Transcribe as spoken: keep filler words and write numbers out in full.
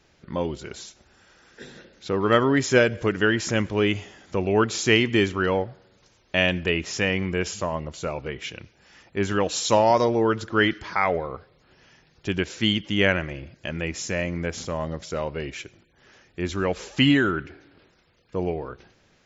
Moses. So remember we said, put very simply, the Lord saved Israel, and they sang this song of salvation. Israel saw the Lord's great power to defeat the enemy, and they sang this song of salvation. Israel feared the Lord,